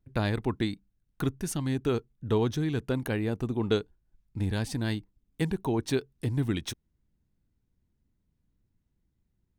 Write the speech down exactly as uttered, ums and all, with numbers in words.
Tyre പൊട്ടി കൃത്യസമയത്ത് ഡോജോയിൽ എത്താൻ കഴിയാത്തതുകൊണ്ട് നിരാശനായി എന്റെ കോച്ച് എന്നെ വിളിച്ചു.